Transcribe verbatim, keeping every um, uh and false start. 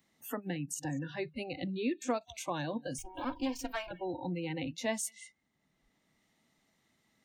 From Maidstone, hoping a new drug trial that's not yet available on the N H S